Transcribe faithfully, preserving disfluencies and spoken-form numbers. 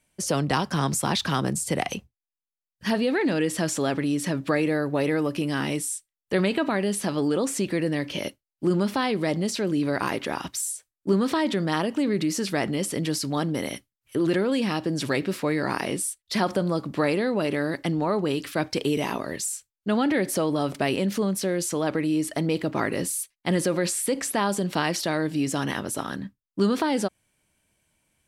stone.com slash comments today. Have you ever noticed how celebrities have brighter, whiter looking eyes? Their makeup artists have a little secret in their kit: Lumify Redness Reliever Eye Drops. Lumify dramatically reduces redness in just one minute. It literally happens right before your eyes to help them look brighter, whiter, and more awake for up to eight hours. No wonder it's so loved by influencers, celebrities, and makeup artists, and has over six thousand five-star reviews on Amazon. Lumify is